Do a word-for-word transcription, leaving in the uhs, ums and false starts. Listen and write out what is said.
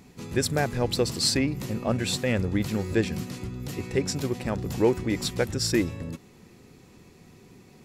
This map helps us to see and understand the regional vision. It takes into account the growth we expect to see